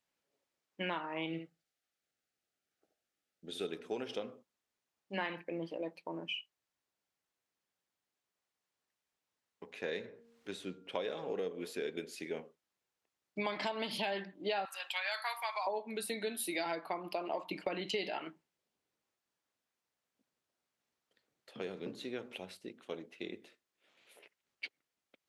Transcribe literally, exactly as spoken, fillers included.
Nein. Bist du elektronisch dann? Nein, ich bin nicht elektronisch. Okay. Bist du teuer oder bist du eher günstiger? Man kann mich halt, ja, sehr teuer kaufen, aber auch ein bisschen günstiger halt, kommt dann auf die Qualität an. Teuer, günstiger, Plastik, Qualität.